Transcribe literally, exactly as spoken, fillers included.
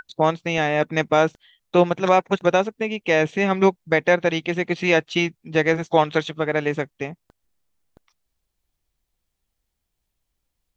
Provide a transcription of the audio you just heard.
Response नहीं आया है अपने पास। तो मतलब आप कुछ बता सकते हैं कि कैसे हम लोग बेटर तरीके से किसी अच्छी जगह से स्पॉन्सरशिप वगैरह ले सकते हैं।